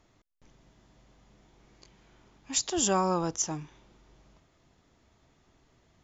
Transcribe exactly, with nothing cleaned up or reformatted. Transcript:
а что жаловаться